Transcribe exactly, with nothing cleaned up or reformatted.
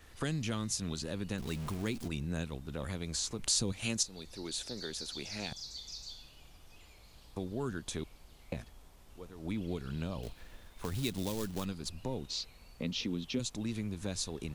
Friend Johnson was evidently greatly nettled at our having slipped so handsomely through his fingers as we had. A word or two, whether we would or no, for he had lowered one of his boats, and she was just leaving the vessel in